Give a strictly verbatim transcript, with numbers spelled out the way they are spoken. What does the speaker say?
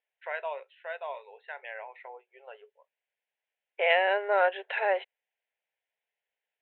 摔到摔到楼下面，然后稍微晕了一会儿。天呐，这太